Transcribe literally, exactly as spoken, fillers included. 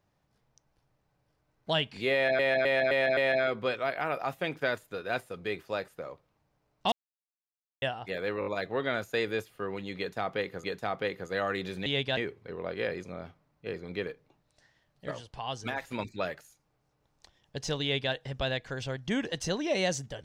Like, yeah, yeah, yeah, yeah, but I, I, I think that's the that's the big flex though. Oh, yeah, yeah. They were like, we're gonna save this for when you get top eight, because get top eight, because they already just knew. Got... They were like, yeah, he's gonna, yeah, he's gonna get it. They're so, just positive. Maximum flex. Atelier got hit by that curse art, dude. Atelier hasn't done